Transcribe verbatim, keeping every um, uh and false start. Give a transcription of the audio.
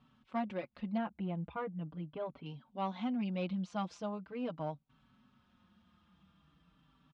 Frederick could not be unpardonably guilty, while Henry made himself so agreeable.